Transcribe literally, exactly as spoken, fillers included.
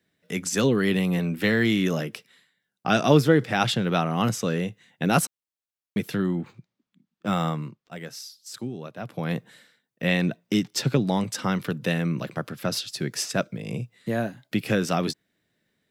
exhilarating and very like, I, I was very passionate about it, honestly. And that's me through, um, I guess, school at that point. And it took a long time for them, like my professors, to accept me. Yeah. Because I was